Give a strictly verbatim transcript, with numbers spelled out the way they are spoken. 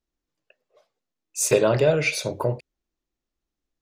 Ces lingages sont complets.